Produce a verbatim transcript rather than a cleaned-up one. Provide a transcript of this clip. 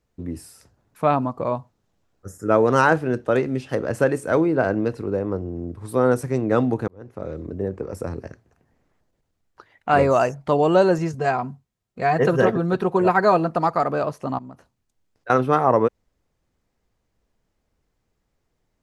بيس. فاهمك اه. بس لو انا عارف ان الطريق مش هيبقى سلس قوي، لا المترو دايما، خصوصا انا ساكن جنبه كمان، فالدنيا بتبقى سهله يعني. ايوه بس ايوه، طب والله لذيذ ده يا عم. يعني انت انت بتروح تعجبك بالمترو كل حاجه ولا انت معاك عربيه اصلا عامه؟ انا مش معايا عربيه.